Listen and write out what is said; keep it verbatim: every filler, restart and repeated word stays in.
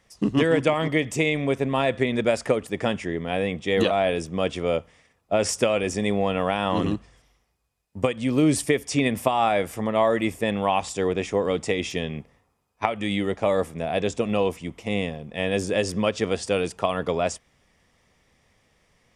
they're a darn good team with, in my opinion, the best coach in the country. I mean, I think Jay yeah. Wright is as much of a, a stud as anyone around. Mm-hmm. But you lose fifteen and five from an already thin roster with a short rotation. How do you recover from that? I just don't know if you can. And as as much of a stud as Connor Gillespie.